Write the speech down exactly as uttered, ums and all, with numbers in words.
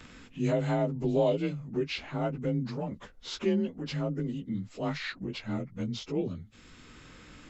He had had blood which had been drunk, skin which had been eaten, flesh which had been stolen.